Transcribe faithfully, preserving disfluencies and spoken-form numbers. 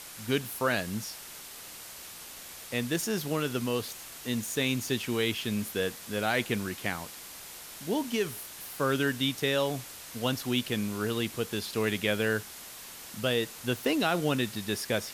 good friends. And this is one of the most insane situations that, that I can recount. We'll give further detail once we can really put this story together. But the thing I wanted to discuss